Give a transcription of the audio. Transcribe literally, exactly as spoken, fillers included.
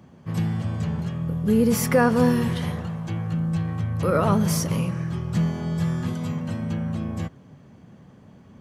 We discovered we're all the same.